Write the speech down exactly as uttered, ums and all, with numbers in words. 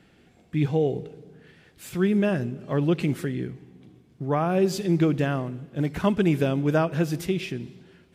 Behold, three men are looking for you. Rise and go down and accompany them without hesitation,